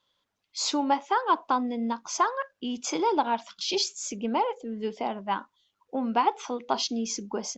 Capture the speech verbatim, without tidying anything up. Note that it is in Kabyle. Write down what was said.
S umata, aṭṭan n nneqsa yettlal ɣer teqcict segmi ara tebdu tarda, umbeɛd tleṭṭac n yiseggasen.